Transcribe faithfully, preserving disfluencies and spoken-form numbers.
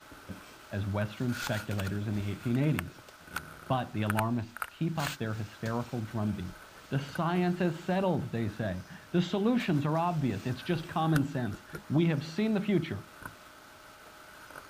as Western speculators in the eighteen eighties. But the alarmists keep up their hysterical drumbeat. The science is settled, they say. The solutions are obvious. It's just common sense. We have seen the future.